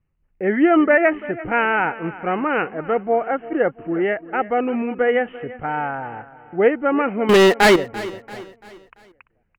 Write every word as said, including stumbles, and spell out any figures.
Ewiem bɛyɛ hyepa mframa ɛbɛbɔ afiri apuoyɛ aba no mu bɛyɛ hyepa. Wei bɛma home ayɛ.